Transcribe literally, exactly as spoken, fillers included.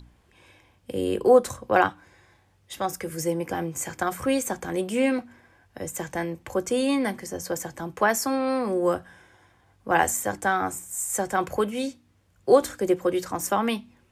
et autres, voilà. Je pense que vous aimez quand même certains fruits, certains légumes, euh, certaines protéines, que ce soit certains poissons ou euh, voilà, certains, certains produits autres que des produits transformés.